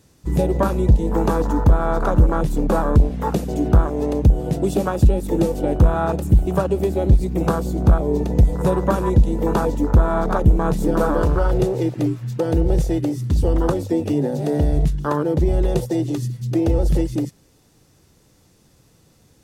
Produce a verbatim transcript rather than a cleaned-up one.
Quero panique com mais do bar, cada mais um down, do down. We share my stress with love like that. If I do face my music, no matter how. Quero panique com mais do bar, cada mais um down. I'm a brand new A P, brand new Mercedes, so I'm always thinking ahead. I wanna be on them stages, be on your spaces.